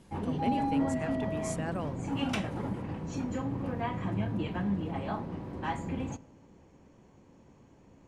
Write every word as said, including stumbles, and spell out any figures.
So many things have to be settled. 신종 코로나 감염 예방을 위하여 마스크를